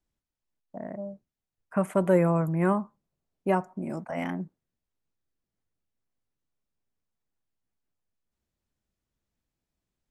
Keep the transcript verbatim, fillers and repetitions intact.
Ee, Kafa da yormuyor. Yapmıyor da yani.